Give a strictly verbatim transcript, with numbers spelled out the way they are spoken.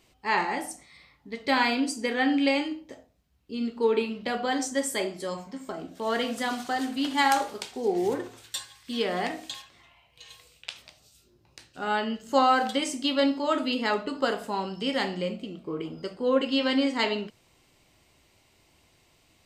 as the times the run length encoding doubles the size of the file. For example, we have a code here, and for this given code we have to perform the run length encoding. The code given is having